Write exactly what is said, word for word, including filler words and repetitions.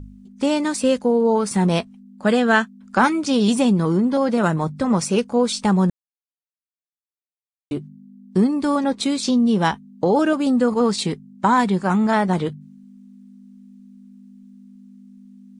一定の成功を収め、これはガンジー以前の運動では最も成功したもの。運動の中心には、オーロビンド・ゴーシュ、バール・ガンガーダル。